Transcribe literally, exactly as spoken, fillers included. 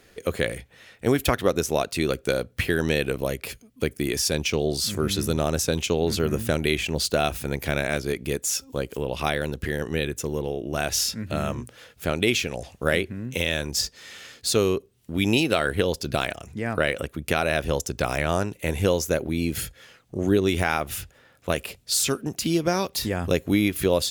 Okay. And we've talked about this a lot too, like the pyramid of like like the essentials mm-hmm. versus the non-essentials mm-hmm. or the foundational stuff. And then kind of as it gets like a little higher in the pyramid, it's a little less mm-hmm. um, foundational, right? Mm-hmm. And so we need our hills to die on, yeah. right? Like we got to have hills to die on, and hills that we've really have like certainty about. Yeah. Like we feel